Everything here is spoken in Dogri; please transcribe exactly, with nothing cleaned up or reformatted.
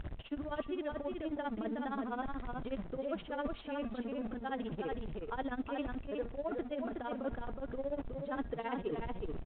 शुरुआती रिपोर्टिंग का मन्ना जे दो शा छे बंदे बता दी है हालांकि रिपोर्ट के मुताबिक दो या त्रै है